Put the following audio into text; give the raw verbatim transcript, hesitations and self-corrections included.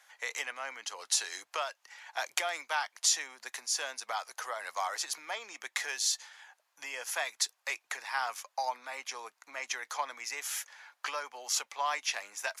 in a moment or two. But uh, going back to the concerns about the coronavirus, it's mainly because the effect it could have on major major economies if global supply chains that